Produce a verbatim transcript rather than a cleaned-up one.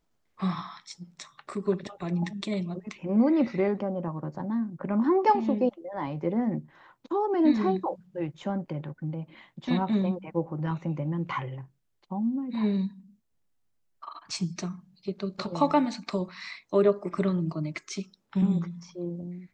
아, 진짜. 그걸 많이 느끼는 것 우리 같아. 백문이 불여일견이라고 그러잖아. 그런 환경 속에 응, 있는 아이들은 처음에는 응, 차이가 없어, 유치원 때도. 근데 응, 중학생 응, 되고 고등학생 되면 달라. 정말 달라. 응. 아, 진짜. 이게 또 더 그래. 커가면서 더 어렵고 그러는 거네, 그치? 응, 응. 그치.